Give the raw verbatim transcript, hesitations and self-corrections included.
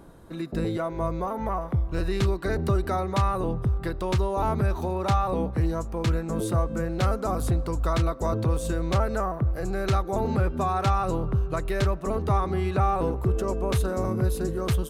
Y te llama mamá. Le digo que estoy calmado, que todo ha mejorado. Ella pobre no sabe nada, sin tocarla cuatro semanas. En el agua un mes parado, la quiero pronto a mi lado. Escucho voces, a veces yo sospecho.